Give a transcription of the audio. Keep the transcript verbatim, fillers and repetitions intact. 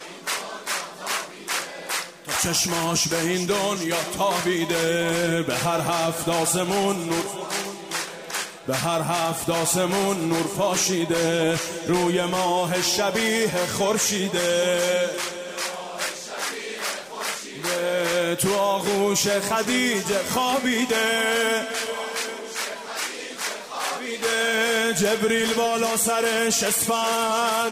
تا چشماش به این دنیا تابیده، به هر هفت آسمون نور، به هر هفت آسمون نور پاشیده، روی ماه شبیه خورشیده، تو آغوش خدیجه خوابیده، جبریل بالا سرش اسفند،